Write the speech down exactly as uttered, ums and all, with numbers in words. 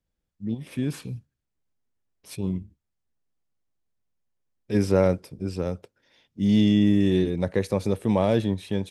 Bem difícil. Sim, exato, exato. E na questão assim, da filmagem, tinha